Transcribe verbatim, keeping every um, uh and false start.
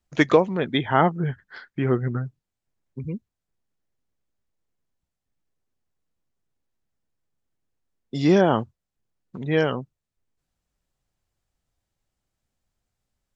The government, they have the, the organize. Hmm. Yeah, yeah.